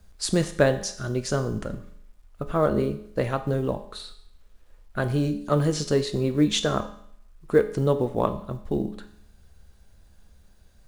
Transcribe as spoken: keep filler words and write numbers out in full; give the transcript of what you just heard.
Smith bent and examined them. Apparently, they had no locks. And he unhesitatingly reached out, gripped the knob of one, and pulled.